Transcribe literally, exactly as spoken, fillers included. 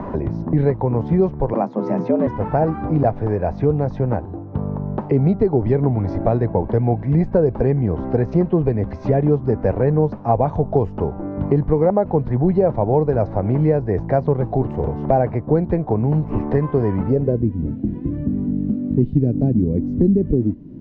y reconocidos por la Asociación Estatal y la Federación Nacional. Emite Gobierno Municipal de Cuauhtémoc lista de premios, trescientos beneficiarios de terrenos a bajo costo. El programa contribuye a favor de las familias de escasos recursos para que cuenten con un sustento de vivienda digna. Ejidatario expende productos.